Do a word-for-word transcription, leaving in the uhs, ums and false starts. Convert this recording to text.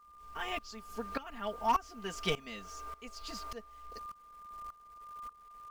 I actually forgot how awesome this game is. It's just... Uh,